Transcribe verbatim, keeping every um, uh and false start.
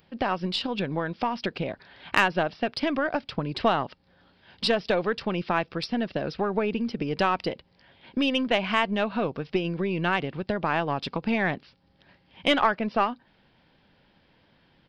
one thousand children were in foster care as of September of twenty twelve. Just over twenty-five percent of those were waiting to be adopted, meaning they had no hope of being reunited with their biological parents. In Arkansas,